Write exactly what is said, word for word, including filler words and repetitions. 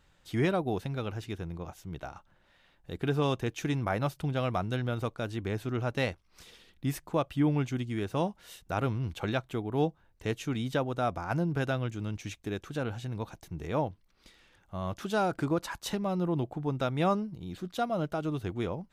기회라고 생각을 하시게 되는 것 같습니다. 그래서 대출인 마이너스 통장을 만들면서까지 매수를 하되 리스크와 비용을 줄이기 위해서 나름 전략적으로 대출 이자보다 많은 배당을 주는 주식들에 투자를 하시는 것 같은데요. 어, 투자 그거 자체만으로 놓고 본다면 이 숫자만을 따져도 되고요.